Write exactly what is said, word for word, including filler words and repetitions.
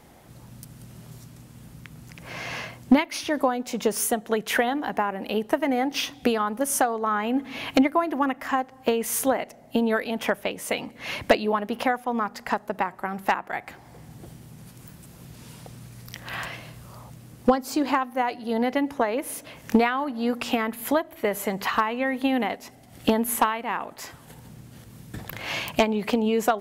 Next, you're going to just simply trim about an eighth of an inch beyond the sew line, and you're going to want to cut a slit in your interfacing, but you want to be careful not to cut the background fabric. Once you have that unit in place, now you can flip this entire unit inside out. And you can use a